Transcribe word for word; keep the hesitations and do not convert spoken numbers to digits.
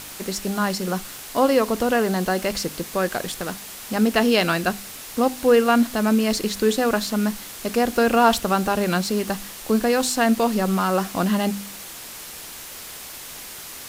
tietysti naisilla, oli joko todellinen tai keksitty poikaystävä. Ja mitä hienointa, loppuillan tämä mies istui seurassamme ja kertoi raastavan tarinan siitä, kuinka jossain Pohjanmaalla on hänen